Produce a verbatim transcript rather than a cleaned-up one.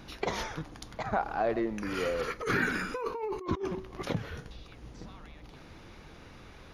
I didn't do that.